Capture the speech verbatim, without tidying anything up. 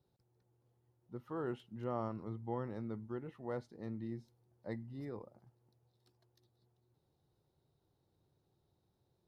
The first, John, was born in the British West Indies, Anguilla.